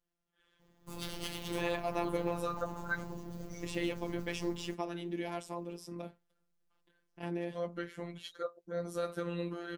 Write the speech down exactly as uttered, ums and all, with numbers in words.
Ve adam böyle zaten bir şey yapamıyor. beş on kişi falan indiriyor her saldırısında. Yani beş on kişi kaldı. Yani zaten onun böyle